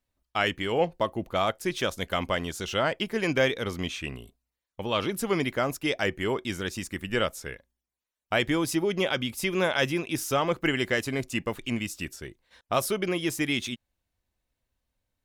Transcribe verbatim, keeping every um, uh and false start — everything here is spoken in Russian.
ай пи о – покупка акций частных компаний США и календарь размещений. Вложиться в американские ай пи о из Российской Федерации. ай пи о сегодня объективно один из самых привлекательных типов инвестиций, особенно если речь